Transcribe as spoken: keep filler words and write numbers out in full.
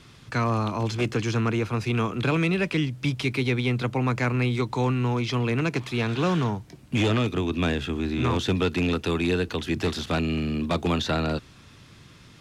que els Beatles, Josep Maria Francino, realment era aquell pique que hi havia entre Paul McCartney, Yoko Ono i John Lennon, aquest triangle, o no? Jo no he cregut mai això, vull dir, no. Jo sempre tinc la teoria de que els Beatles es van, va començar a